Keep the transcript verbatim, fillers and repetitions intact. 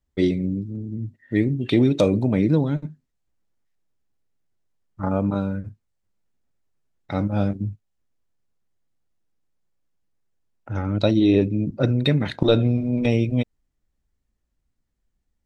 Quyền biểu kiểu biểu tượng của Mỹ luôn á. Ờ, mà ờ, mà ờ, tại vì in cái mặt lên ngay ngay